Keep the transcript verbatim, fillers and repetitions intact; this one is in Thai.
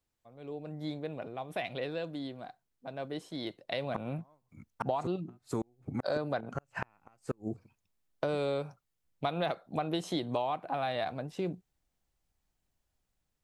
มันไม่รู้มันยิงเป็นเหมือนลำแสงเลเซอร์บีมอ่ะมันเอาไปฉีดไอเหมือนบอสสูสูมันเออเหมือนคาถาอาสูเออมันแบบมันไปฉีดบอสอะไรอ่ะมันชื่อ